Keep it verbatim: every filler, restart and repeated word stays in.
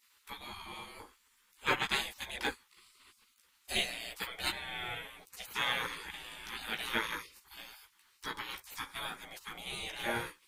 poco la plata es infinita. Eh, también quizás eh, ayudaría a pagar estas deudas de mi familia,